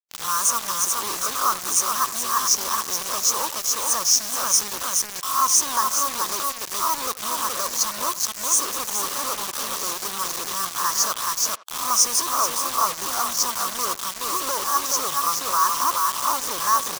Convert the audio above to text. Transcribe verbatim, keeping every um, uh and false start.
Hóa do ngành dịch vụ vẫn còn bị giới hạn như hạn chế ăn uống tại chỗ, giải trí và du lịch. Học sinh bán không nhận định không được mua hoạt động trong nước, sự phục hồi các động lực kinh tế bên ngoài Việt Nam khá chậm. Mặc dù xuất khẩu không khỏi bị âm trong tháng mười, mức độ tăng trưởng còn quá thấp, không phẩy ba phần